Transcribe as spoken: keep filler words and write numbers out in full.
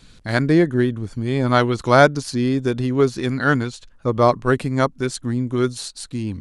Andy agreed with me, and I was glad to see that he was in earnest about breaking up this green goods scheme.